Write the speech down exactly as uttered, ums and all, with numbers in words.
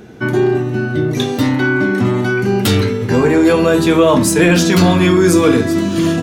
Говорил я в нате вам, срежьте молнии вызволить.